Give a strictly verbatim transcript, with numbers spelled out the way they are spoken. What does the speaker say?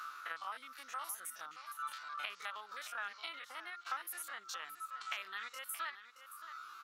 The volume control system. A double wishbone independent front suspension. A limited slip.